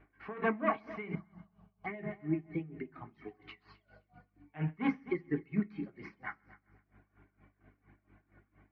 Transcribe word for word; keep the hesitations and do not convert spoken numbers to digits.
For the muhsin, everything becomes religious. And this is the beauty of Islam.